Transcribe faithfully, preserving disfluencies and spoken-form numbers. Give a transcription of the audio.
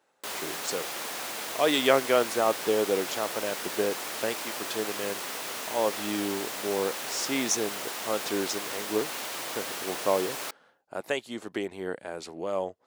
So all you young guns out there that are chomping at the bit, thank you for tuning in. All of you more seasoned hunters and anglers, we'll call you, uh, thank you for being here as well.